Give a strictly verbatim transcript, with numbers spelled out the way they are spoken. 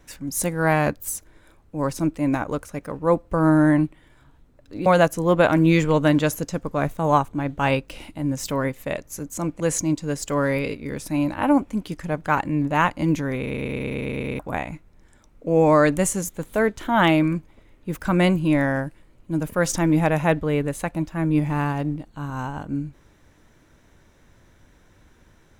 from cigarettes or something that looks like a rope burn, or that's a little bit unusual than just the typical I fell off my bike and the story fits. It's something, listening to the story, you're saying, I don't think you could have gotten that injury way. Or this is the third time you've come in here. You know, the first time you had a head bleed, the second time you had um,